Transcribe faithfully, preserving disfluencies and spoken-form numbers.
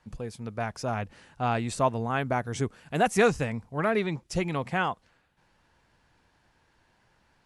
plays from the backside. Uh, you saw the linebackers who, and that's the other thing, we're not even taking into account